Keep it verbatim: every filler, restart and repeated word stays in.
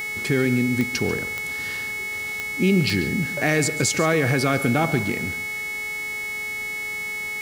occurring in Victoria. In June, as Australia has opened up again,